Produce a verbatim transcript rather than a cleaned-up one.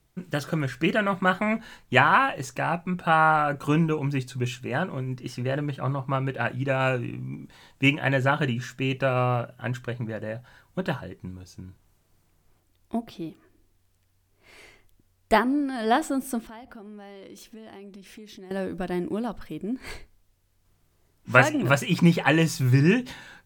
Das können wir später noch machen. Ja, es gab ein paar Gründe, um sich zu beschweren, und ich werde mich auch noch mal mit AIDA wegen einer Sache, die ich später ansprechen werde, unterhalten müssen. Okay. Dann lass uns zum Fall kommen, weil ich will eigentlich viel schneller über deinen Urlaub reden. Was, was ich nicht alles will,